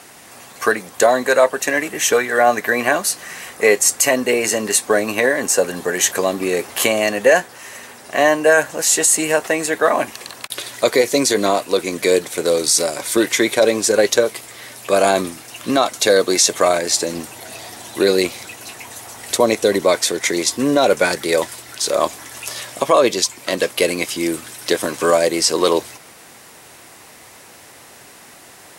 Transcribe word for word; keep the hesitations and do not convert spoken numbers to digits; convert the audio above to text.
pretty darn good opportunity to show you around the greenhouse. It's ten days into spring here in southern British Columbia, Canada, and uh, let's just see how things are growing. Okay, things are not looking good for those uh, fruit tree cuttings that I took, but I'm not terribly surprised, and really twenty, thirty bucks for a tree is not a bad deal. So I'll probably just end up getting a few different varieties, a little